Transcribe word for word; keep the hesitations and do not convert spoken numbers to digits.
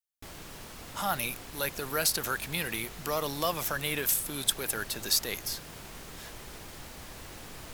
Hani, like the rest of her community, brought a love of her native foods with her to the States.